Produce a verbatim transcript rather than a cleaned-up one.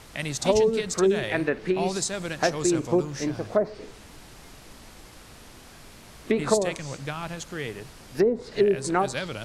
And he's teaching Whole kids today. And the peace all this evidence has shows been evolution. Put into question. Because he's taken what God has created this is as, not as evidence.